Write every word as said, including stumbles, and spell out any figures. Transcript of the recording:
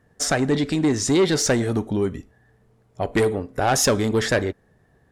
saída de quem deseja sair do clube. Ao perguntar se alguém gostaria